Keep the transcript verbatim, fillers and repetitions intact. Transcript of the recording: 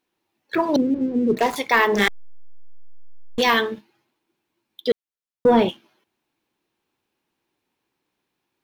พรุ่งนี้มีวันหยุดราชการนะ ยัง หยุด ด้วย